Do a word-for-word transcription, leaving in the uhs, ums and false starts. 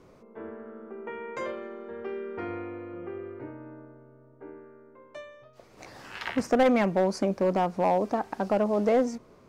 Costurei minha bolsa em toda a volta, agora eu vou des...